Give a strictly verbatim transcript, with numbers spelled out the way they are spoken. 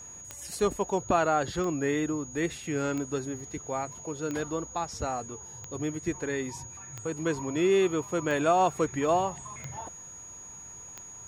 Se o senhor for comparar janeiro deste ano, dois mil e vinte e quatro, com janeiro do ano passado, dois mil e vinte e três, foi do mesmo nível, foi melhor, foi pior?